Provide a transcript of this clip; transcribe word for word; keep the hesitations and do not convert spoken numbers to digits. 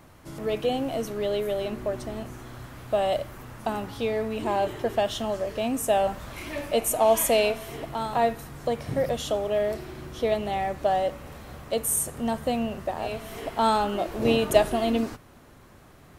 Rigging is really, really important, but um, here we have professional rigging, so it's all safe. Um, I've like hurt a shoulder here and there, but it's nothing bad. Um, we definitely